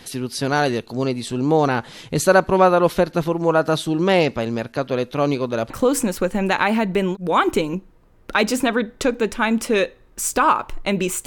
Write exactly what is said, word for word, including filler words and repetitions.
istituzionale del Comune di Sulmona è stata approvata l'offerta formulata sul MEPA, il mercato elettronico della closeness with him that I had been wanting. I just never took the time to stop and be still.